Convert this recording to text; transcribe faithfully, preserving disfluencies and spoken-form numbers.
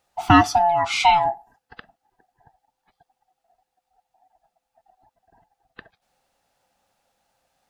Fasten your shoe.